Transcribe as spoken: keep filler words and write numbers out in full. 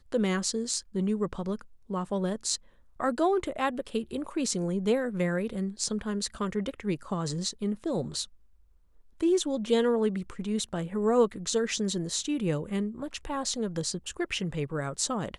the masses, the New Republic, La Follettes, are going to advocate increasingly their varied and sometimes contradictory causes in films. These will generally be produced by heroic exertions in the studio and much passing of the subscription paper outside.